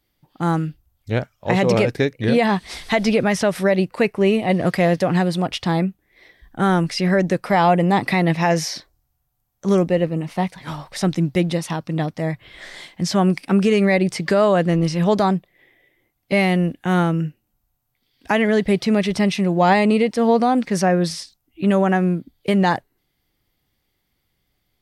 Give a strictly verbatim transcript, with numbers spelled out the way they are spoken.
Um, yeah. Also I had to get, kick, yeah. yeah, had to get myself ready quickly. And okay, I don't have as much time. Um, cause you heard the crowd and that kind of has a little bit of an effect. Like, oh, something big just happened out there. And so I'm, I'm getting ready to go. And then they say, hold on. And, um, I didn't really pay too much attention to why I needed to hold on. Cause I was, you know, when I'm in that